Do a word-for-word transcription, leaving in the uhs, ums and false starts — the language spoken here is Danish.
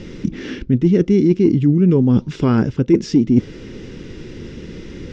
Men det her, det er ikke julenummer fra, fra den C D.